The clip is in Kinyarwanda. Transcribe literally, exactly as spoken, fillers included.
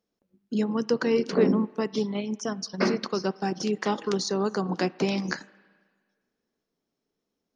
Iyo modoka yari itwawe n'umupadiri nari nsanzwe nzi witwaga Padiri Carlos wabaga mu Gatenga